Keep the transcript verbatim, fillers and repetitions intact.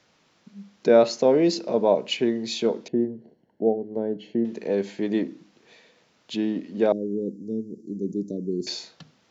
there are stories about Chng Seok Tin Wong Nai Chin and Philip Jeyaretnam in the database